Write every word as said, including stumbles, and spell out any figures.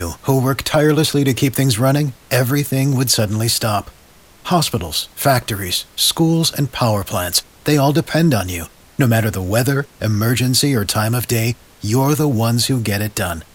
who work tirelessly to keep things running, everything would suddenly stop. Hospitals, factories, schools, and power plants, they all depend on you. No matter the weather, emergency, or time of day, you're the ones who get it done.